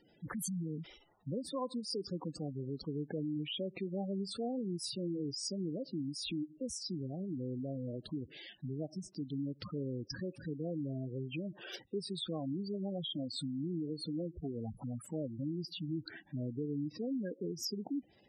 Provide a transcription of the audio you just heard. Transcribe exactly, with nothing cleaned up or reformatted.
Bonsoir à tous, c'est très content de vous retrouver comme chaque vendredi soir, l'émission Somnolate, une émission estivale. Là, on retrouve des artistes de notre très très belle région. Et ce soir, nous avons la chance, nous nous recevons pour la première fois dans le studio de l'émission. C'est le coup.